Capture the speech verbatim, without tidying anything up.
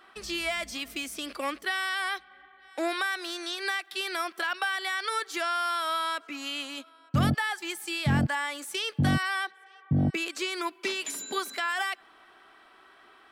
Hoje é difícil encontrar uma menina que não trabalha no job, todas viciadas em cinta, pedindo pix pros caras.